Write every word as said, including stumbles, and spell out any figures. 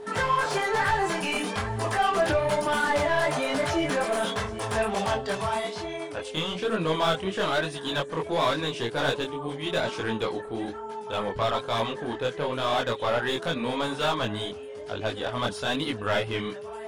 tushen arziki mu kama noma yaƙi na cigaba kar mu manta baya shi. A cikin shirin noma tushen arziki na farko a wannan shekara ta dubu biyu da ashirin da uku za mu fara kawo muku tattaunawa da kwararre kan noman zamani Alhaji Ahmad Sani Ibrahim